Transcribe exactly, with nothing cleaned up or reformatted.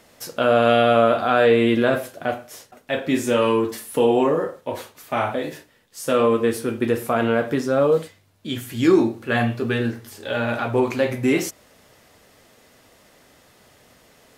Uh, I left at episode four of five, so this would be the final episode. If you plan to build uh, a boat like this,